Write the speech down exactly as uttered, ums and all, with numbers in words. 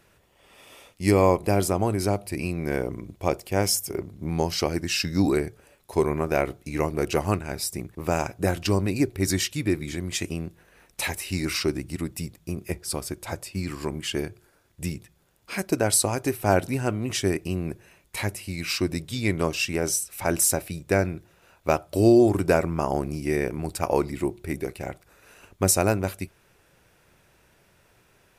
یا در زمان ضبط این پادکست ما شاهد شیوع کرونا در ایران و جهان هستیم و در جامعه پزشکی به ویژه میشه این تطهیر شدگی رو دید، این احساس تطهیر رو میشه دید. حتی در ساعت فردی هم میشه این تطهیر شدگی ناشی از فلسفیدن و غور در معانی متعالی رو پیدا کرد. مثلا وقتی